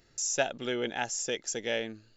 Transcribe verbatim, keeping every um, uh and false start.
set blue in S six again.